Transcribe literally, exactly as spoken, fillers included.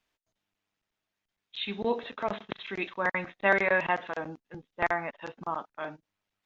She walks across the street wearing stereo headphones and staring at her smartphone.